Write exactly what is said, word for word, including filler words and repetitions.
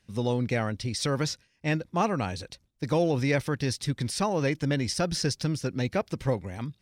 the loan guarantee service and modernize it. The goal of the effort is to consolidate the many subsystems that make up the program,